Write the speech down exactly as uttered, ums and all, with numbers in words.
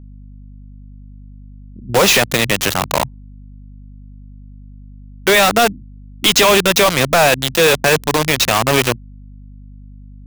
我选肯定选智商高。对呀、啊，那一教就能教明白，你这还是普通性强，那为什么？